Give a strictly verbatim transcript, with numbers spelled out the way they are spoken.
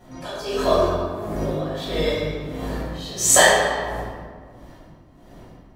到最后我是十三。